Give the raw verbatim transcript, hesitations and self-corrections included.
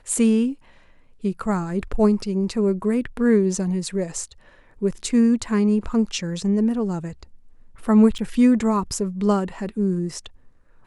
"See," he cried, pointing to a great bruise on his wrist, with two tiny punctures in the middle of it, from which a few drops of blood had oozed.